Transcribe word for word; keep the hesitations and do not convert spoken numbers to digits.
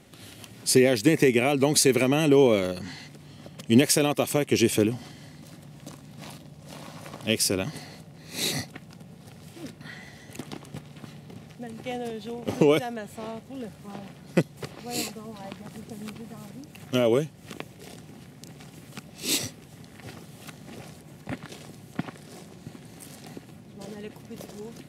C'est H D intégral, donc c'est vraiment là euh, une excellente affaire que j'ai fait là. Excellent. Mannequin un jour, pour ouais. à ma soeur, pour le faire. Voyons donc, elle a déterminé dans la vie. Ah ouais? Je m'en allais couper du bois.